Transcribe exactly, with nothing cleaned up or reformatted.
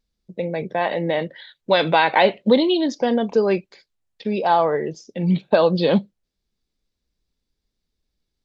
something like that, and then went back. I we didn't even spend up to like three hours in Belgium.